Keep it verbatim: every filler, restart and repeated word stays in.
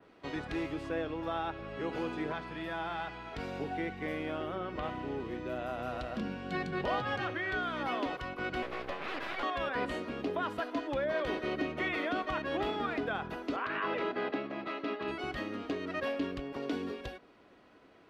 Desligue o celular, eu vou te rastrear, porque quem ama cuida. Bora, avião! Pois, faça como eu, quem ama cuida. Vai!